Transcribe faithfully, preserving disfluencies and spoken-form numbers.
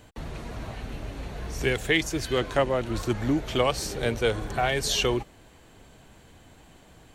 Their faces were covered with the blue cloth and their eyes showed